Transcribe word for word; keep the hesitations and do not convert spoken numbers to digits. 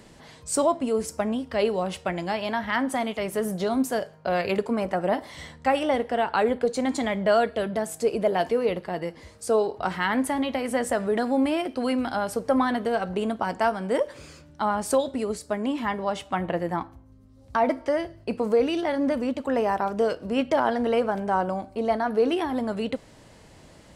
Soap use பண்ணி கை wash பண்ணுங்கள். ஏன்னா ஹேண்ட் சானிடைசர்ஸ் ஜெர்ம்ஸை எடுக்குமே தவிர கையில் இருக்கிற அழுக்கு, சின்ன சின்ன டர்ட், டஸ்ட்டு இதெல்லாத்தையும் எடுக்காது. ஸோ ஹேண்ட் சானிடைசர்ஸை விடவுமே தூய்மை சுத்தமானது அப்படின்னு பார்த்தா வந்து சோப் யூஸ் பண்ணி ஹேண்ட் வாஷ் பண்ணுறது தான். அடுத்து இப்போ வெளியிலேருந்து வீட்டுக்குள்ளே யாராவது வீட்டு ஆளுங்களே வந்தாலும் இல்லைனா வெளி ஆளுங்க வீட்டு